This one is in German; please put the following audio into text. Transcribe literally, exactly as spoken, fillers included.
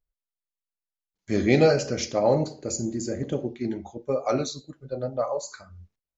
Verena ist erstaunt, dass in dieser heterogenen Gruppe alle so gut miteinander auskamen.